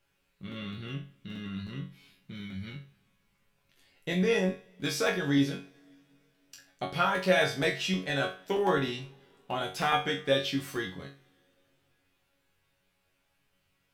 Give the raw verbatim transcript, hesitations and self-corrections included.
Mm-hmm. Mm-hmm. Mm-hmm. And then the second reason, a podcast makes you an authority on a topic that you frequent.